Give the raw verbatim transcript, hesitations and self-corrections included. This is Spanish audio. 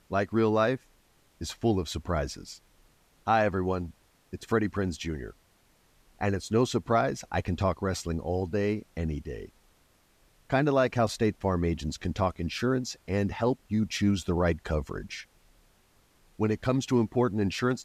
like real life, is full of surprises. Hi, everyone. It's Freddie Prinze Junior And it's no surprise I can talk wrestling all day, any day. Kind of like how State Farm agents can talk insurance and help you choose the right coverage. When it comes to important insurance